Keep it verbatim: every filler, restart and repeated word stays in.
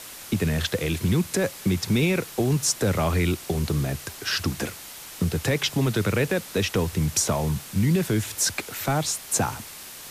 In den nächsten elf Minuten mit mir und der Rahel und dem Matt Studer. Und der Text, wo wir darüber reden, der steht im Psalm neunundfünfzig, Vers zehn.